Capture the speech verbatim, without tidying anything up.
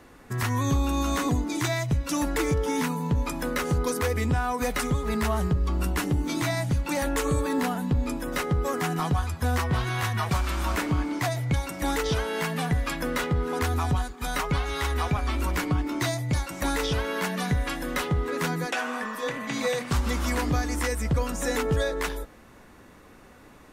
Ooh, yeah, to pick you. Cause baby, now we are two in one. Yeah, we are two in one. Oh, na na na. Concentrate.